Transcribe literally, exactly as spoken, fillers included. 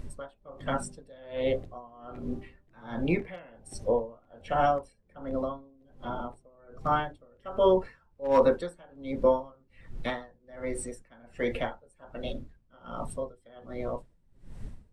slash podcast today on uh, new parents or a child coming along uh, for a client or a couple, or they've just had a newborn and there is this kind of freak out that's happening uh, for the family of